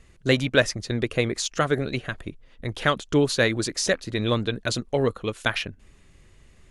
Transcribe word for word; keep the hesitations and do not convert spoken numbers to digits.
Lady Blessington became extravagantly happy, and Count d'Orsay was accepted in London as an oracle of fashion.